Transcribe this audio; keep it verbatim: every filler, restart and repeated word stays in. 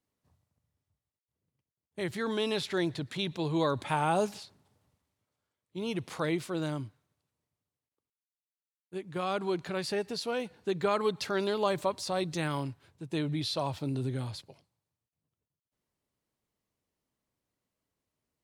If you're ministering to people who are paths, you need to pray for them. That God would, could I say it this way? That God would turn their life upside down, that they would be softened to the gospel.